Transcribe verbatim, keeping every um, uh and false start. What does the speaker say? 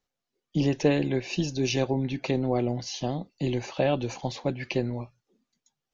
Il était le fils de Jérôme Duquesnoy l'Ancien et le frère de François Duquesnoy.